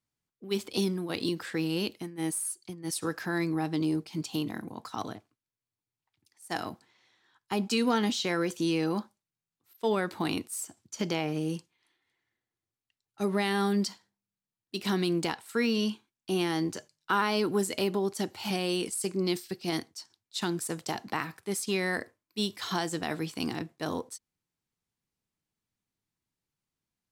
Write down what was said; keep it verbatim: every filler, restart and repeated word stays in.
within what you create in this in this recurring revenue container, we'll call it. So I do want to share with you four points today around becoming debt-free. And I was able to pay significant chunks of debt back this year because of everything I've built.